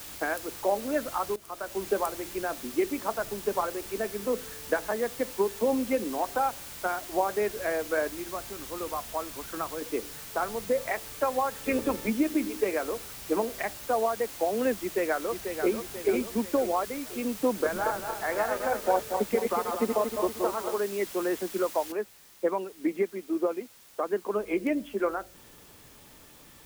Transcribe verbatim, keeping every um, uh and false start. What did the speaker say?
কংগ্রেস আদৌ খাতা খুলতে পারবে কিনা, বিজেপি খাতা খুলতে পারবে কিনা, কিন্তু দেখা যাচ্ছে প্রথম যে নটা ওয়ার্ডের নির্বাচন হলো বা ফল ঘোষণা হয়েছে তার মধ্যে একটা ওয়ার্ড কিন্তু বিজেপি জিতে গেল এবং একটা ওয়ার্ডে কংগ্রেস জিতে গেল। এই দুটো ওয়ার্ডেই কিন্তু বেলা এগারোটার পর থেকে প্রত্যাহার করে নিয়ে চলে এসেছিল কংগ্রেস এবং বিজেপি দুদলই, তাদের কোনো এজেন্ট ছিল না।